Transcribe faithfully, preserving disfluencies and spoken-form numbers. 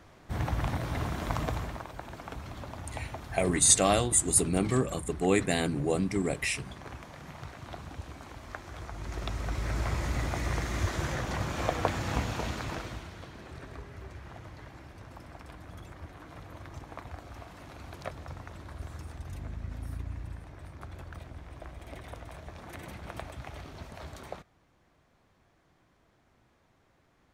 Harry Styles was a member of the boy band One Direction.